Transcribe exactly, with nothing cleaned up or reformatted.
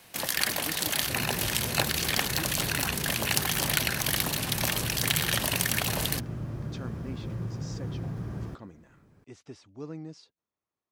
Determination is essential for overcoming them. It's this willingness